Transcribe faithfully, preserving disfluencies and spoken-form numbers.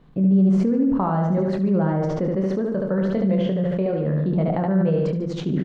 In the ensuing pause, Noakes realized that this was the first admission of failure he had ever made to his chief.